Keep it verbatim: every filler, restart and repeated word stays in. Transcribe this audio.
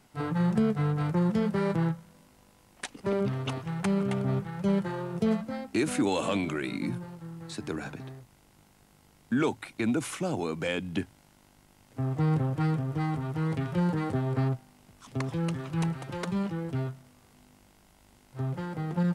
If you're hungry, said the rabbit, look in the flower bed.